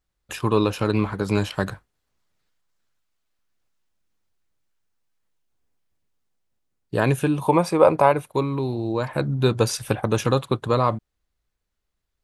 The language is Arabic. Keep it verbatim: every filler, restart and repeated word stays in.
شهور ولا شهرين ما حجزناش حاجة. يعني في الخماسي بقى انت عارف كله واحد، بس في الحداشرات كنت بلعب